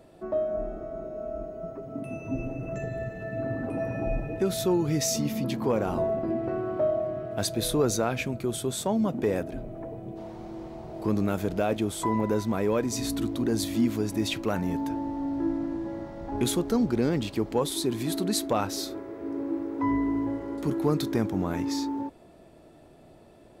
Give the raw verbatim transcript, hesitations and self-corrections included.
Eu sou o Recife de Coral. As pessoas acham que eu sou só uma pedra, quando na verdade eu sou uma das maiores estruturas vivas deste planeta. Eu sou tão grande que eu posso ser visto do espaço. Por quanto tempo mais?